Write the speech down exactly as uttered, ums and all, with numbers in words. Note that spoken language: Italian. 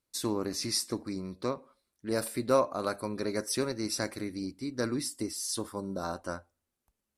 L'assessore Sisto V le affidò alla Congregazione dei Sacri Riti da lui stesso fondata.